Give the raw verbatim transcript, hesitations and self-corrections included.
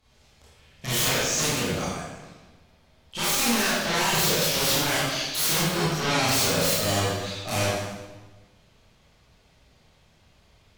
and start thinking about it. Just in that process, just in that simple process of, of